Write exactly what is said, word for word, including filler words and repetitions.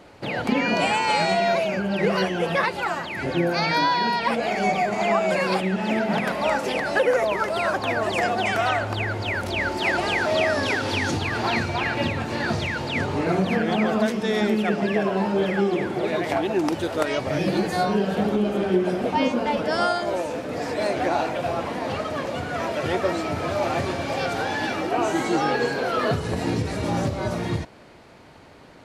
Vienen muchos todavía para aquí. cuarenta y dos. Venga.